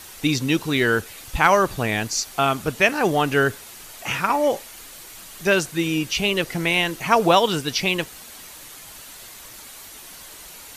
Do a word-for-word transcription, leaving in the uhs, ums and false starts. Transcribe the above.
these nuclear power plants. Um, but then I wonder, how does the chain of command, how well does the chain of